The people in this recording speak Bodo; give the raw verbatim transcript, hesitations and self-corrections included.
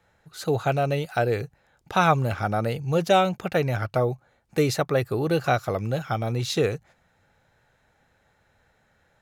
सौहानानै आरो फाहामनो हानानै मोजां फोथायनो हाथाव दै साप्लायखौ रोखा खालामनो हानानैसो